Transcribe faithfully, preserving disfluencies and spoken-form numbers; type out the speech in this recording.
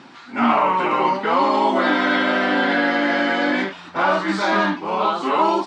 Now don't go away as we sample throw